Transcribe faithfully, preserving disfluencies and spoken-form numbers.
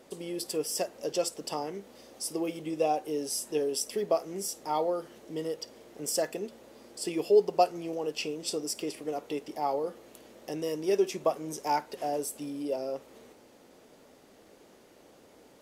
will be used to set, adjust the time. So the way you do that is there's three buttons, hour, minute, and second. So you hold the button you want to change, so in this case we're going to update the hour, and then the other two buttons act as the uh,